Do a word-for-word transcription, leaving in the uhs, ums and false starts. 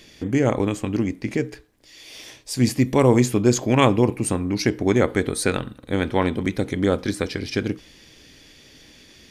Bija, odnosno drugi tiket. Svi sti parovi isto deset kuna, ali dobro, tu sam duše pogodio pet od sedam. Eventualni dobitak je bila tristo četrdeset četiri.